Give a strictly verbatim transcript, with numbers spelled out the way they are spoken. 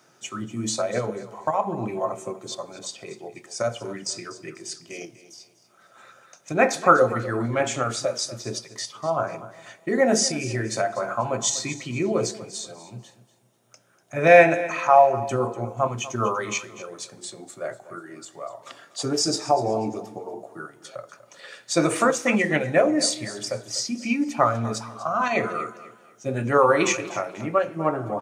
to reduce I O, we probably want to focus on this table because that's where we'd see our biggest gains. The next part over here, we mentioned our set statistics time. You're going to see here exactly how much C P U was consumed, and then how, dur how much duration there was consumed for that query as well. So this is how long the total query took. So the first thing you're going to notice here is that the C P U time is higher than the duration time. And you might be wondering why.